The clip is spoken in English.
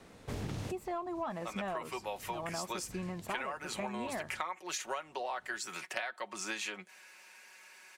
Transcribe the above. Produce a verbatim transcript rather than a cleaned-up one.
He's the only one, as on the knows. Pro Football Focus no one else list, has seen inside Kennard is one of the most accomplished run blockers that attack opposition